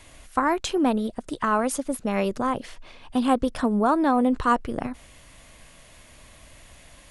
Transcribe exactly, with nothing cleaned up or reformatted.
far too many of the hours of his married life, and had become well known and popular.